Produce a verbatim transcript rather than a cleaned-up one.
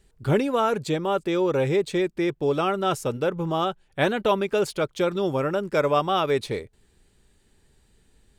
ઘણીવાર, જેમાં તેઓ રહે છે તે પોલાણના સંદર્ભમાં એનાટોમિકલ સ્ટ્રક્ચરનું વર્ણન કરવામાં આવે છે.